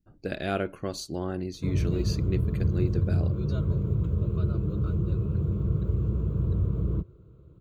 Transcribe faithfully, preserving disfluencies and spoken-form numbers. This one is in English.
The outer cross line is usually significantly developed.